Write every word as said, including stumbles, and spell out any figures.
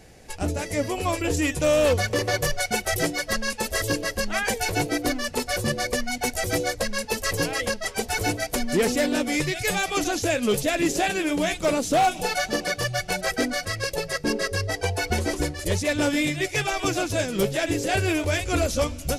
hasta que fue un hombrecito. Ay. Ay. Y así es la vida, ¿y qué vamos a hacer? Luchar y ser de mi buen corazón. Y así es la vida, ¿y qué vamos a hacer? Luchar y ser de mi buen corazón.